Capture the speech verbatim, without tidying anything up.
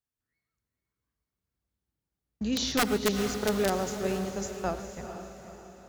Еще бы ты не исправляла свои недостатки.